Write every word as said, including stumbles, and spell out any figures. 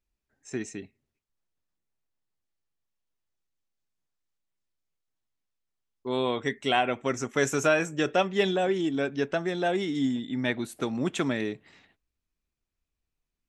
Sí, sí. Oh, que claro, por supuesto, sabes, yo también la vi, la- yo también la vi y, y me gustó mucho, me,